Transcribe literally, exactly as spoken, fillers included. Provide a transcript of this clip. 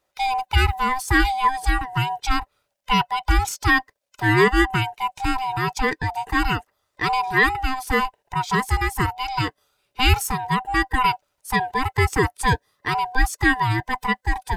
तीन व्यवसाय योजन व्हेंचर कॅपिटल स्टॉक कळावा बँकेतल्या ऋणाच्या अधिकाऱ्याक आणि ल्हान व्यवसाय प्रशासना सारकिल्ल्या हेर संघटनां कडेन संपर्क साधचो आणि बसका वेळापत्रक करचो।